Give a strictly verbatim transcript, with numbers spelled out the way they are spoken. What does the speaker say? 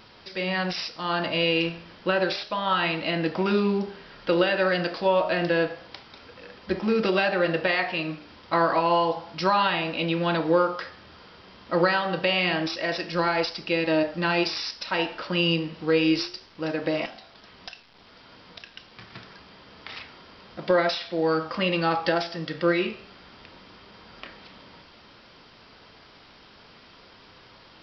expands on a leather spine, and the glue, the leather, and the claw, and the the glue, the leather, and the backing are all drying, and you want to work around the bands as it dries to get a nice, tight, clean, raised leather band. A brush for cleaning off dust and debris.